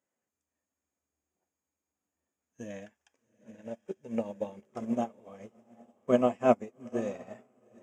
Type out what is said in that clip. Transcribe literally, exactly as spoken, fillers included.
there, and then I put the knob on, and that way, when I have it there,